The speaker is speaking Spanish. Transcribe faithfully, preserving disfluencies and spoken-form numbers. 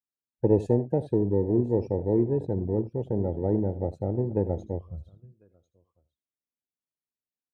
Presenta pseudobulbos ovoides envueltos en las vainas basales de las hojas.